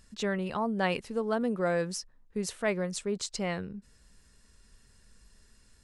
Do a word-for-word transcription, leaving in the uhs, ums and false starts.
journey all night through the lemon groves, whose fragrance reached him.